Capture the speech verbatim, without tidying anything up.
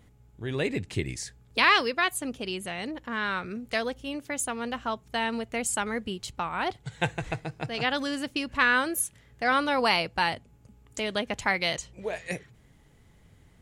related kitties. Yeah, we brought some kitties in. Um, they're looking for someone to help them with their summer beach bod. They got to lose a few pounds. They're on their way, but they would like a target. Well,